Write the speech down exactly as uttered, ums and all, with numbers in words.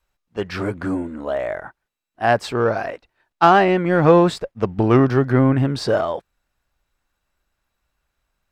the Dragoon Lair. That's right. I am your host, the Blue Dragoon himself.